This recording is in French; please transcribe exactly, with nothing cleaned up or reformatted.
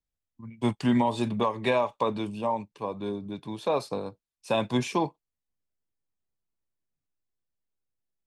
De plus manger de burger, pas de viande, pas de, de tout ça, ça, c'est un peu chaud.